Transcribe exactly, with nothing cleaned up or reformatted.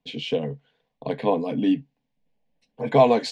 to show. I can't like leave. I can't like